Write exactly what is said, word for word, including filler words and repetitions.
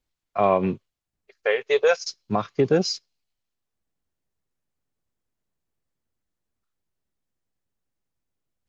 Ähm, Gefällt dir das? Macht dir das?